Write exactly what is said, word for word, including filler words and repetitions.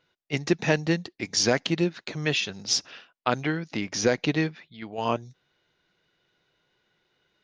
Independent executive commissions under the Executive Yuan